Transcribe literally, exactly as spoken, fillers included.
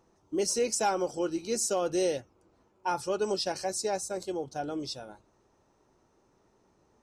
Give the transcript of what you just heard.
مثل یک سرماخوردگی ساده افراد مشخصی هستند که مبتلا میشوند.